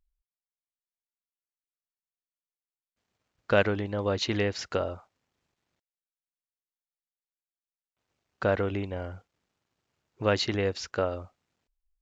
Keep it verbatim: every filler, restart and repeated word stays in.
Karolina Wasilewska. Karolina Wasilewska.